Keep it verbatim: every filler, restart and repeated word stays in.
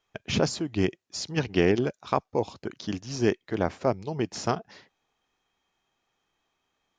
Chasseguet-Smirguel rapporte qu'il disait que la femme non-médecin